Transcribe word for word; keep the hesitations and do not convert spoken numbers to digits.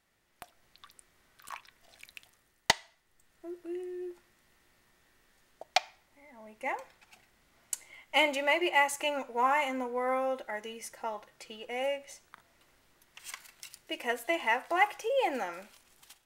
There we go. And you may be asking, why in the world are these called tea eggs? Because they have black tea in them.